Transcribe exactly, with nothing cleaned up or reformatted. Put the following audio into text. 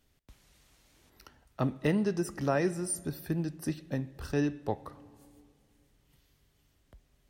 Am Ende des Gleises befindet sich ein Prellbock.